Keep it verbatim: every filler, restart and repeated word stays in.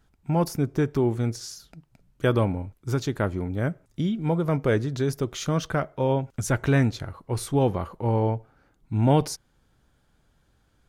Mocny tytuł, więc wiadomo, zaciekawił mnie. I mogę wam powiedzieć, że jest to książka o zaklęciach, o słowach, o mocy.